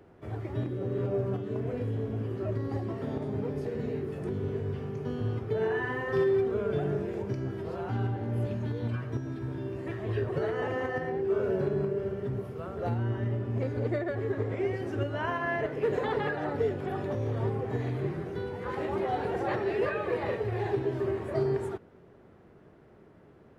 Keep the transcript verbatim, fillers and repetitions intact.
Into the light.